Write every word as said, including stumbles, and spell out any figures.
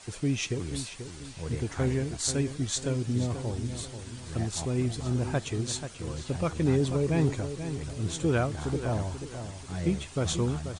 The three ships, with the treasure safely stowed in their holds, and the slaves under hatches, the buccaneers weighed anchor and stood out to the power. Each vessel